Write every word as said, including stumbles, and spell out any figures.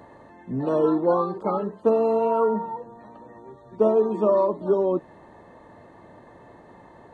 No one can fill those of your